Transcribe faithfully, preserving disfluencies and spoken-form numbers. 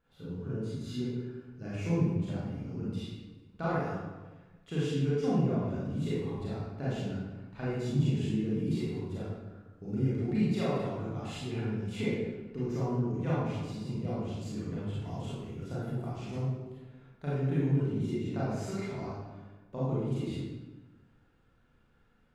所以我个人几期来说明这样的一个问题。当然啊，这是一个重要的理解框架，但是呢，它也仅仅是一个理解框架，我们也不必教条的把世界上的一切都装入要么是激进，要么是自由，要么是保守的一个三分法之中。但是对于我们的理解极大的思考啊，包括理解性。